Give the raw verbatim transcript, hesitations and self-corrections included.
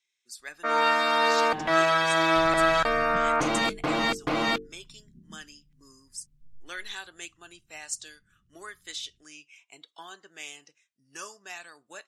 whose revenue shifted gears five to ten hours a week, making money moves. Learn how to make money faster, more efficiently, and on demand, no matter what